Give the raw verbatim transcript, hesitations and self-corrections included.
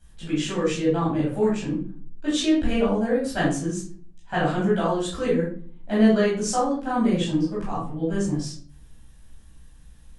To be sure, she had not made a fortune, but she had paid all their expenses, had a hundred dollars clear, and had laid the solid foundations of a profitable business.